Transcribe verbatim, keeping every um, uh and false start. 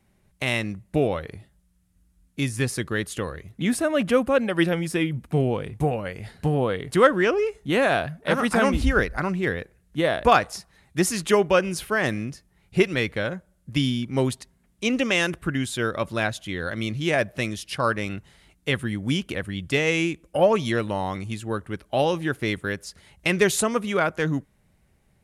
And boy, is this a great story. You sound like Joe Budden every time you say boy. Boy. Boy. Do I really? Yeah. Every I time I don't you... hear it. I don't hear it. Yeah. But this is Joe Budden's friend, Hitmaker, the most in-demand producer of last year. I mean, he had things charting every week, every day, all year long. He's worked with all of your favorites. And there's some of you out there who